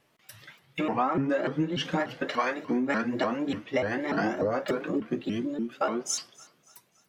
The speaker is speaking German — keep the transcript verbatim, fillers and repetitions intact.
Im Rahmen der Öffentlichkeitsbeteiligung werden dann die Pläne erörtert und gegebenenfalls